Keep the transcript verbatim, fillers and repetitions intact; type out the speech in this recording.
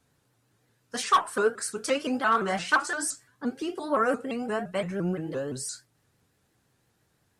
The shopfolks were taking down their shutters and people were opening their bedroom windows.